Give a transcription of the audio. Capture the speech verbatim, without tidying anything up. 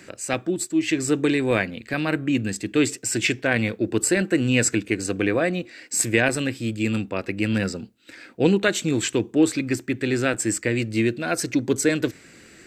сопутствующих заболеваний, коморбидности, то есть сочетание у пациента нескольких заболеваний, связанных единым патогенезом. Он уточнил, что после госпитализации с ковид девятнадцать у пациентов